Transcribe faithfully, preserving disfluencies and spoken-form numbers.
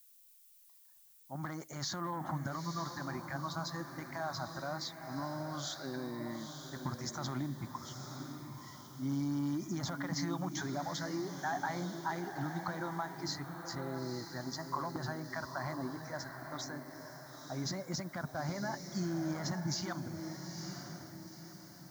Hombre, eso lo fundaron los norteamericanos hace décadas atrás, unos eh, deportistas olímpicos. Y, y eso ha crecido mucho. Digamos, hay, hay, hay el único Ironman que se, se realiza en Colombia es ahí en Cartagena, ahí le queda cerca a usted. Ahí es, es en Cartagena y es en diciembre.